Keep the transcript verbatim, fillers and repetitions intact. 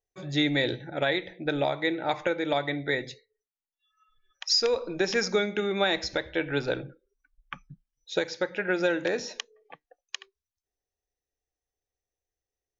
Gmail, right? The login after the login page. So this is going to be my expected result. So expected result is